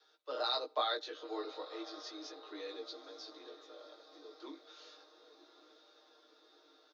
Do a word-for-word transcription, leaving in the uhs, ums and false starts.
paradepaardje geworden voor agencies en creatives en mensen die dat, uh, die dat doen.